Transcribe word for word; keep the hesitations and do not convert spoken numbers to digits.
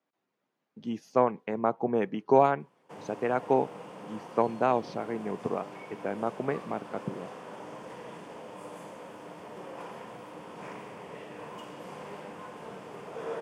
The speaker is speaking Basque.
Gizon-emakume bikoan, esaterako, gizon da osagai neutroa eta emakume markatua.